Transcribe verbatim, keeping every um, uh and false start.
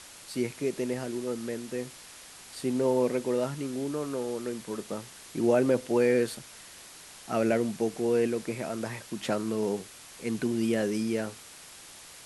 si es que tenés alguno en mente. Si no recordás ninguno, no, no importa. Igual me puedes hablar un poco de lo que andas escuchando en tu día a día.